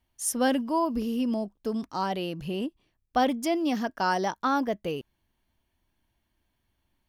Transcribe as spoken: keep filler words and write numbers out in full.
ಸ್ವರ್ಗೋಭಿಃ ಮೋಕ್ತುಮ್ ಆರೇಭೇ ಪರ್ಜನ್ಯಃ ಕಾಲ ಆಗತೇ।